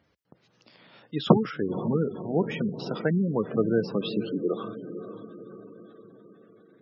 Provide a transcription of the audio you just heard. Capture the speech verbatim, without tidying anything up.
И слушай, мы, в общем, сохраняем мой прогресс во всех играх.